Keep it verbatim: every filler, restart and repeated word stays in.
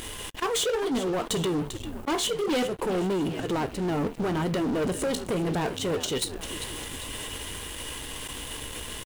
How should I know what to do? Why should he ever call me, I'd like to know, when I don't know the first thing about churches?